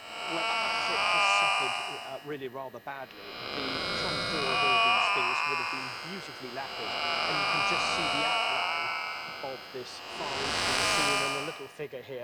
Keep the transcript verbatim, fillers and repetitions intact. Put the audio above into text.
Well, actually, it has suffered uh, really rather badly. The front door of all these things would have been beautifully lacquered, and you can just see the outline of this fine scene and a little figure here.